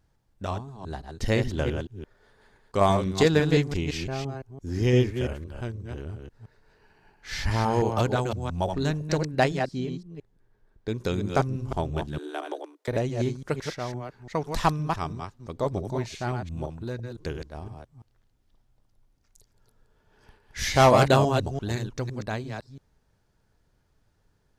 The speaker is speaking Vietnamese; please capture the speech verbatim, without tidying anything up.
Đó là thế lực. Còn chế Lenin thì sao? Ghê rợn hơn nữa. Sao ở đâu mọc lên trong đáy giếng? Tưởng tượng tâm hồn mình là một cái đáy giếng rất sâu, sâu thăm thẳm, và có một ngôi sao mọc lên từ đó. Sao ở đâu mọc lên trong đáy giếng?